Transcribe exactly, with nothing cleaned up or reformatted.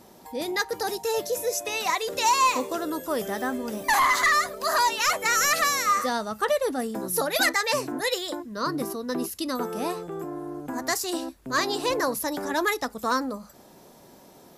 連絡取りてえ、キスしてやりてえ。心の声ダダ漏れ。ああ、もうやだ。じゃあ別れればいいのに。それはダメ、無理。なんでそんなに好きなわけ？私前に変なおっさんに絡まれたことあんの。